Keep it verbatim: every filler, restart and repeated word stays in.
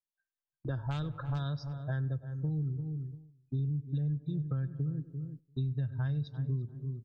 The Hulk has and the Fool in Plenty Pursuit is the highest good.